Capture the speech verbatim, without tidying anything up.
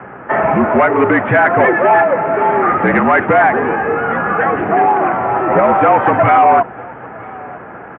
Luke White with a big tackle. Taking right back. Dalzell some power.